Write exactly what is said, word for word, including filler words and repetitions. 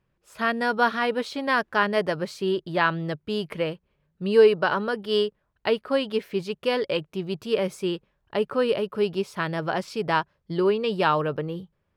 ꯁꯥꯟꯅꯕ ꯍꯥꯏꯕꯁꯤꯅ ꯀꯥꯟꯅꯗꯕꯁꯤ ꯌꯥꯝꯅ ꯄꯤꯈ꯭ꯔꯦ, ꯃꯤꯑꯣꯏꯕ ꯑꯃꯒꯤ ꯑꯩꯈꯣꯏꯒꯤ ꯐꯤꯖꯤꯀꯦꯜ ꯑꯦꯛꯇꯤꯚꯤꯇꯤ ꯑꯁꯤ ꯑꯩꯈꯣꯏ ꯑꯩꯈꯣꯏꯒꯤ ꯁꯥꯟꯅꯕ ꯑꯁꯤꯗ ꯂꯣꯏꯅ ꯌꯥꯎꯔꯕꯅꯤ꯫